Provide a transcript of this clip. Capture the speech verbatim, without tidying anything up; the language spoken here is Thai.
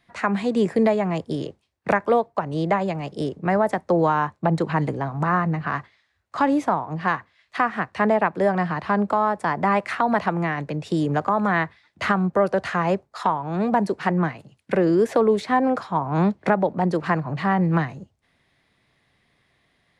ทำให้ดีขึ้นได้ยังไงอีกรักโลกกว่านี้ได้ยังไงอีกไม่ว่าจะตัวบรรจุภัณฑ์หรือหลังบ้านนะคะข้อที่สองค่ะถ้าหากท่านได้รับเลือกนะคะท่านก็จะได้เข้ามาทำงานเป็นทีมแล้วก็มาทำโปรโตไทป์ของบรรจุภัณฑ์ใหม่หรือโซลูชันของระบบบรรจุภัณฑ์ของท่านใหม่